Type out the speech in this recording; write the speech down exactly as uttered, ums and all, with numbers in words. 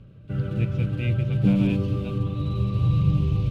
देख सकते हैं कि सब